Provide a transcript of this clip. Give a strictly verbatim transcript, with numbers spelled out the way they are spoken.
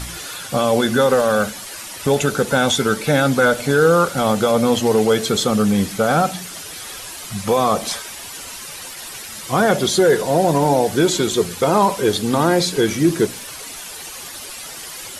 Uh, we've got our filter capacitor can back here. Uh, God knows what awaits us underneath that. But I have to say, all in all, this is about as nice as you could